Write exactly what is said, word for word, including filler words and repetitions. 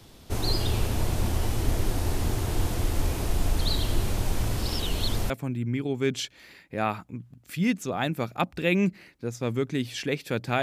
Von Dimirovic, ja, viel zu einfach abdrängen. Das war wirklich schlecht verteidigt.